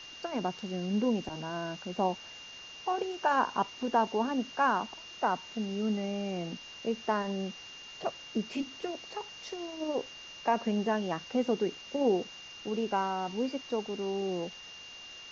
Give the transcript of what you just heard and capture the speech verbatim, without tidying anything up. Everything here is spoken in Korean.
특정에 맞춰진 운동이잖아. 그래서 허리가 아프다고 하니까 허리가 아픈 이유는 일단 척, 이 뒤쪽 척추가 굉장히 약해서도 있고 우리가 무의식적으로